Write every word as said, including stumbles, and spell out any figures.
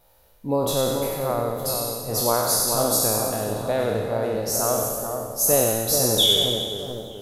Motor Court, his wife's toaster, and Beverly Hills South Salem Cemetery.